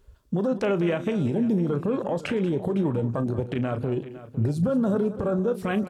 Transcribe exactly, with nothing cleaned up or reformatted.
முதல் தடவையாக இரண்டு வீரர்கள் ஆஸ்திரேலிய கொடியுடன் பங்கு பெற்றினார்கள். பிரிஸ்பேன் நகரில் பிறந்த பிராங்க்